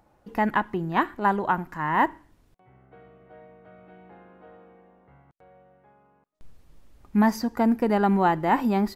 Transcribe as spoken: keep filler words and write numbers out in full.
Matikan apinya, lalu angkat. Masukkan ke dalam wadah yang